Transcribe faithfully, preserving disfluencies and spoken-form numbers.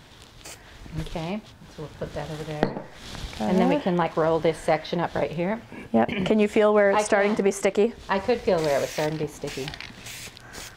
Okay, so we'll put that over there. Okay. And then we can like roll this section up right here. Yep. Can you feel where it's I starting can. to be sticky? I could feel where it was starting to be sticky.